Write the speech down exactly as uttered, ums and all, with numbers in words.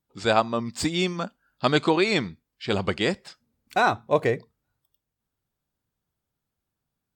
והממציאים המקוריים של הבגט. אה, אוקיי.